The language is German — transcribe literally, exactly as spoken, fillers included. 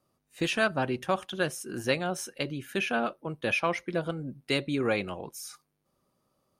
Fisher war die Tochter des Sängers Eddie Fisher und der Schauspielerin Debbie Reynolds.